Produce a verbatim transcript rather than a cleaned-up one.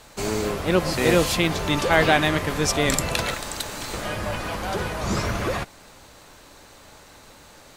It'll sí. it'll change the entire dynamic of this game.